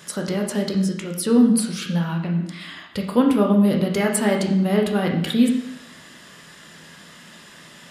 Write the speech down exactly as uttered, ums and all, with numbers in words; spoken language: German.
unserer derzeitigen Situation zu schlagen. Der Grund, warum wir in der derzeitigen weltweiten Krise